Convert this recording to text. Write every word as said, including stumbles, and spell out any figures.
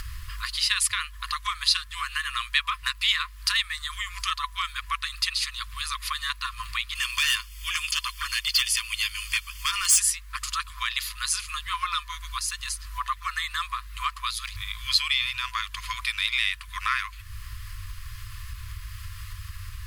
Akishascan atakuwa ameshajua nani anambeba, na pia time yenye huyu mtu atakuwa amepata intention ya kuweza kufanya hata mambo mengine mbaya, ule mtu atakuwa na details ya mwenye amembeba. Maana sisi hatutaki uhalifu, na sisi tunajua wale ambao wako kwa stages watakuwa na hii namba ni watu wazuri. Uzuri hii namba tofauti na ile tuko nayo.